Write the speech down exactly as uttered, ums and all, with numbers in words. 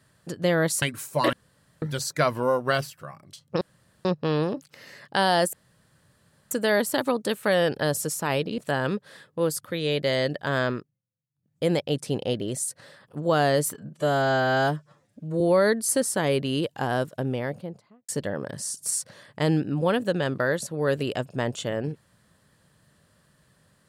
there are some... might find, discover a restaurant. Mm-hmm. Uh, so there are several different uh, societies. Them was created um, in the eighteen eighties was the Ward Society of American Taxidermists, and one of the members, worthy of mention,